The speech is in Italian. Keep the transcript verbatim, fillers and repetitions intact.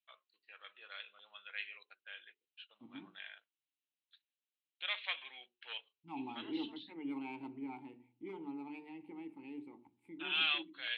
Tanto ti arrabbierai, ma io manderei via Locatelli, perché secondo uh-huh. me non è... Però fa gruppo. No, ma, ma io so perché se... mi dovrei arrabbiare? Io non l'avrei neanche mai preso. Figurati ah, ok.